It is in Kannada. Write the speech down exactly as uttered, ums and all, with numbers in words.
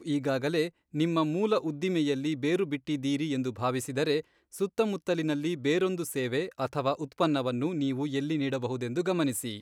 ಈಗಾಗಲೇ ನಿಮ್ಮ ಮೂಲ ಉದ್ದಿಮೆಯಲ್ಲಿ ಬೇರುಬಿಟ್ಟಿದ್ದೀರಿ ಎಂದು ಭಾವಿಸಿದರೆ, ಸುತ್ತಮುತ್ತಲಿನಲ್ಲಿ ಬೇರೊಂದು ಸೇವೆ ಅಥವಾ ಉತ್ಪನ್ನವನ್ನು ನೀವು ಎಲ್ಲಿ ನೀಡಬಹುದೆಂದು ಗಮನಿಸಿ.